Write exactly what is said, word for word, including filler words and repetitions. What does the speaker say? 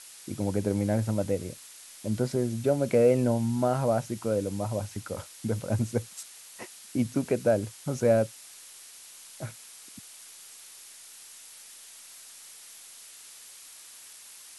y como que terminar esa materia. Entonces yo me quedé en lo más básico de lo más básico de francés. ¿Y tú qué tal? O sea,